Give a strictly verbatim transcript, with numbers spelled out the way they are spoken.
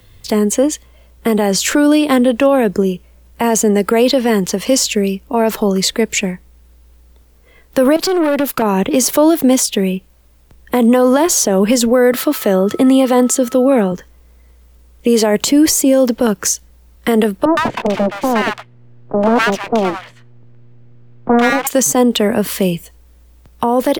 circumstances, and as truly and adorably as in the great events of history or of Holy Scripture. The written Word of God is full of mystery, and no less so His Word fulfilled in the events of the world. These are two sealed books, and of both the center of faith. All that